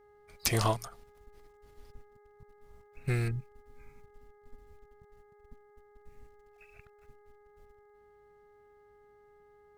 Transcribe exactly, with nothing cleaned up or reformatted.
挺好的。嗯